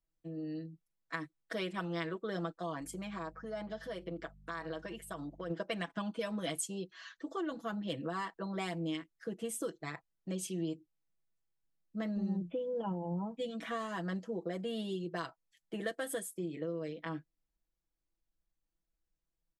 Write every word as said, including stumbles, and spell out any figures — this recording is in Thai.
อืมอ่ะเคยทำงานลูกเรือมาก่อนใช่ไหมคะเพื่อนก็เคยเป็นกัปตันแล้วก็อีกสองคนก็เป็นนักท่องเที่ยวมืออาชีพทุกคนลงความเห็นว่าโรงแรมเนี้ยคือที่สุดละในชีวิตมันอืมจริงเหรอจริงค่ะมันถูกและดีแบบดีเลิศประเสริฐศรีเลยอ่ะ